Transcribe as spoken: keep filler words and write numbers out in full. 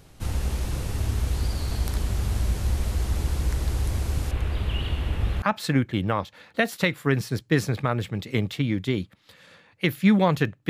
Absolutely not. Let's take, for instance, business management in T U D. If you wanted